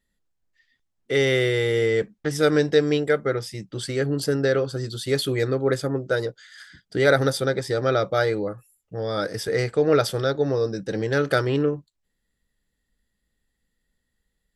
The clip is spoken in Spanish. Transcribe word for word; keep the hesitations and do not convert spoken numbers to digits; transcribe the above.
eh, precisamente en Minca, pero si tú sigues un sendero, o sea, si tú sigues subiendo por esa montaña, tú llegarás a una zona que se llama La Paigua. Joda, Es, es como la zona como donde termina el camino.